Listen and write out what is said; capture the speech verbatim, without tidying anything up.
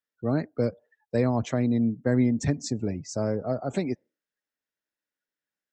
right? But they are training very intensively. So I, I think it's